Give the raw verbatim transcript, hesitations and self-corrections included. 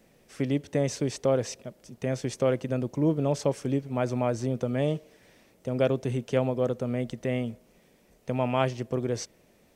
O Felipe tem a sua história, tem a sua história aqui dentro do clube, não só o Felipe, mas o Mazinho também. Tem um garoto Riquelme agora também que tem, tem uma margem de progressão.